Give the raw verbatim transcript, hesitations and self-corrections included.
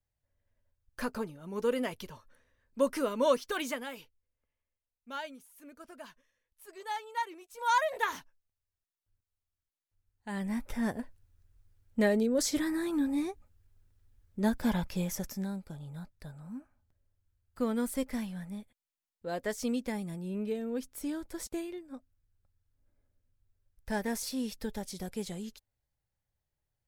過去には戻れないけど、僕はもう一人じゃない。前に進むことが償いになる道もあるんだ。あなた、何も知らないのね。だから警察なんかになったの？この世界はね、私みたいな人間を必要としているの。正しい人たちだけじゃ生き